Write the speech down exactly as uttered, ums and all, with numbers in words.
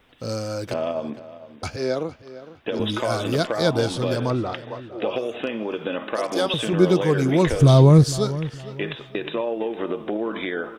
uh, um, air quindi aria, e adesso andiamo all'acqua. Partiamo subito con i wallflowers. It's, it's all over the board here.